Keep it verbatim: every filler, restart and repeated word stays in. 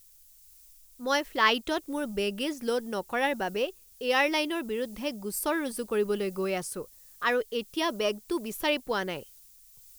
মই ফ্লাইটত মোৰ বেগে'জ লোড নকৰাৰ বাবে এয়াৰলাইনৰ বিৰুদ্ধে গোচৰ ৰুজু কৰিবলৈ গৈ আছোঁ আৰু এতিয়া বেগটো বিচাৰি পোৱা নাই।